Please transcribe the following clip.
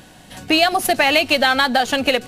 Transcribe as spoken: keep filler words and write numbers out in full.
PM उससे पहले केदारनाथ दर्शन के लिए